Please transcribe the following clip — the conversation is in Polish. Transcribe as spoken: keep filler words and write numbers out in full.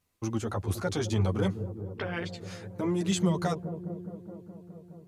Żgucio Kapustka, cześć, dzień dobry. Cześć. No mieliśmy okazję...